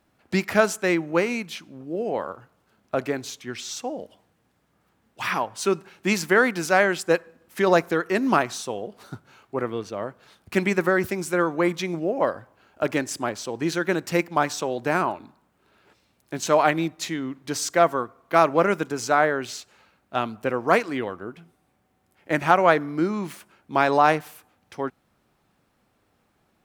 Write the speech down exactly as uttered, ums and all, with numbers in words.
because they wage war against your soul. Wow. So these very desires that feel like they're in my soul, whatever those are, can be the very things that are waging war against my soul. These are going to take my soul down. And so I need to discover, God, what are the desires um, that are rightly ordered? And how do I move my life toward